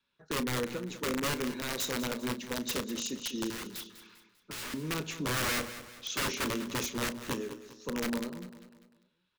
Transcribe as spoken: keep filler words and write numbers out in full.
Americans were moving house on average once every six years, a much more socially disruptive phenomenon.